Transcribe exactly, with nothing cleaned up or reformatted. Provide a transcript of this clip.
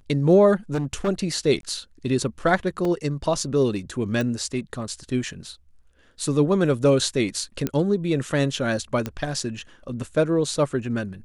In more than twenty states, it is a practical impossibility to amend the state constitutions, so the women of those states can only be enfranchised by the passage of the federal suffrage amendment.